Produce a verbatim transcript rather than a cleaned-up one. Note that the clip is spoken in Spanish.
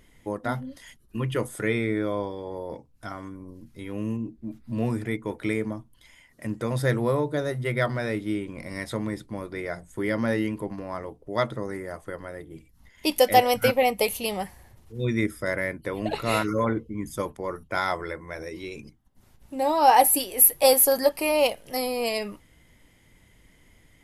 Bogotá, Ujú. mucho frío, am, y un muy rico clima. Entonces, luego que de- llegué a Medellín, en esos mismos días, fui a Medellín como a los cuatro días, fui a Medellín. Y totalmente Está diferente el clima. muy diferente, un calor insoportable en Medellín. No, así es, eso es lo que eh,